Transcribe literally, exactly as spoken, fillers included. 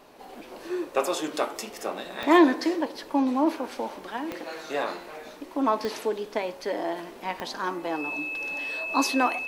Dat was uw tactiek dan, hè? Eigenlijk? Ja, natuurlijk. Ze konden hem overal voor gebruiken. Ja. Je kon altijd voor die tijd uh, ergens aanbellen. Als we nou